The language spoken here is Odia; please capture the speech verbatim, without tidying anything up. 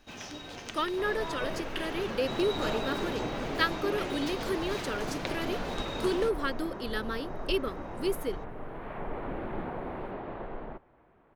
କନ୍ନଡ଼ ଚଳଚ୍ଚିତ୍ରରେ ଡେବ୍ୟୁ କରିବା ପରେ ତାଙ୍କର ଉଲ୍ଲେଖନୀୟ ଚଳଚ୍ଚିତ୍ରରେ 'ଥୁଲୁଭାଧୋ ଇଲାମାଇ' ଏବଂ 'ହ୍ୱିସିଲ୍' ।